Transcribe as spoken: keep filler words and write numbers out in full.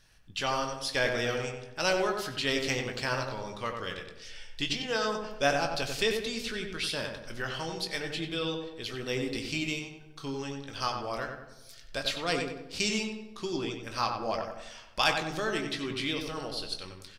John Scaglione, and I work for J K Mechanical Incorporated. Did you know that up to fifty-three percent of your home's energy bill is related to heating, cooling, and hot water? That's right, heating, cooling, and hot water. By converting to a geothermal system,